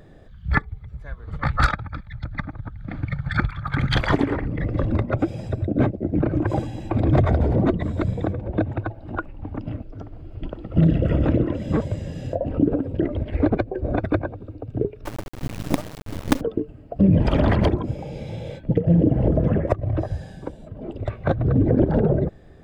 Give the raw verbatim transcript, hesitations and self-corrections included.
September twentieth.